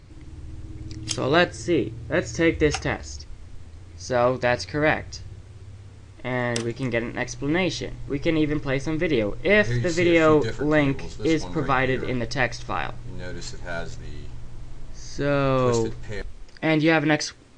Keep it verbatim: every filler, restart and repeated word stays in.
So let's see. Let's take this test. So that's correct. And we can get an explanation. We can even play some video if the video link is provided in the text file. You notice it has the so and you have an ex